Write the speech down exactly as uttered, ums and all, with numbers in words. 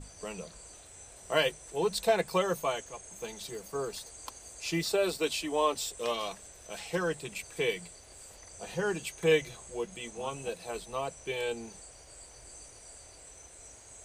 Brenda. All right, well, let's kind of clarify a couple things here first. She says that she wants uh, a heritage pig. A heritage pig would be one that has not been